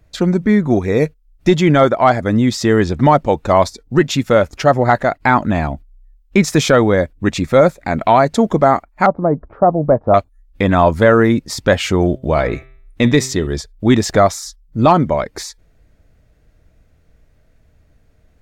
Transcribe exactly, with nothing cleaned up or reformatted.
It's from The Bugle here. Did you know that I have a new series of my podcast, Richie Firth Travel Hacker, out now? It's the show where Richie Firth and I talk about how to make travel better in our very special way. In this series, we discuss Lime bikes.